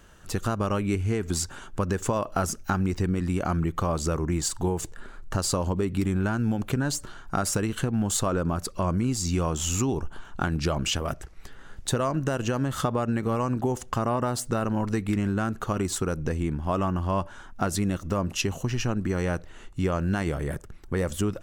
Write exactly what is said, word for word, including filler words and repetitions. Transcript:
منطقه برای حفظ و دفاع از امنیت ملی آمریکا ضروری است. گفت تصاحب گرینلند ممکن است از طریق مسالمت آمیز یا زور انجام شود. ترامپ در جمع خبرنگاران گفت قرار است در مورد گرینلند کاری صورت دهیم، حال آنها از این اقدام چه خوششان بیاید یا نیاید، و افزود